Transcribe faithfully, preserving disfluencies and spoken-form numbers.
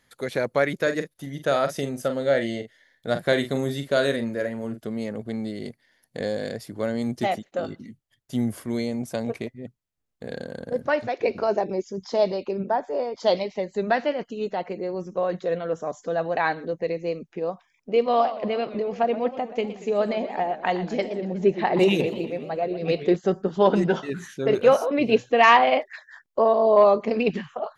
Cioè, a parità di attività, senza magari la carica musicale renderei molto meno, quindi eh, sicuramente ti, Certo. ti influenza anche. E eh, poi sai che cosa mi succede? Che in base, cioè nel senso, in base alle attività che devo svolgere, non lo so, sto lavorando per esempio, devo, devo- devo fare molta attenzione eh, al genere musicale che mi- magari mi metto in sottofondo, Sì, assolut- perché o mi assolutamente. distrae o, capito?